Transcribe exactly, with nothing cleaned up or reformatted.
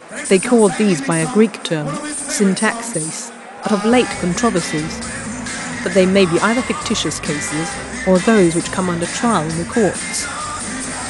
They called these by a Greek term, syntaxes, but of late controversies. But they may be either fictitious cases or those which come under trial in the courts.